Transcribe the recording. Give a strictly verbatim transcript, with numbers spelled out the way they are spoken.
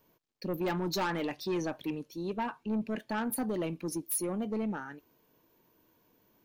Troviamo già nella Chiesa primitiva l'importanza della imposizione delle mani.